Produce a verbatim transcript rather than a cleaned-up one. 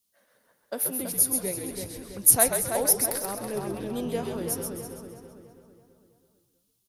öffentlich zugänglich und zeigt ausgegrabene Ruinen der Häuser.